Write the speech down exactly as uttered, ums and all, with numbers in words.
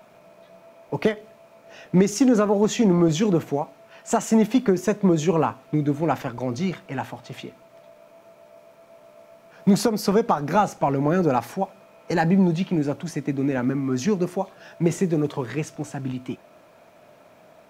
Ok? Mais si nous avons reçu une mesure de foi, ça signifie que cette mesure-là, nous devons la faire grandir et la fortifier. Nous sommes sauvés par grâce, par le moyen de la foi. Et la Bible nous dit qu'il nous a tous été donné la même mesure de foi, mais c'est de notre responsabilité.